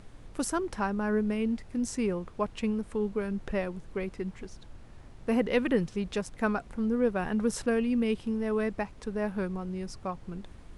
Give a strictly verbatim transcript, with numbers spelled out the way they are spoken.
For some time I remained concealed, watching the full-grown pair with great interest. They had evidently just come up from the river, and were slowly making their way back to their home on the escarpment.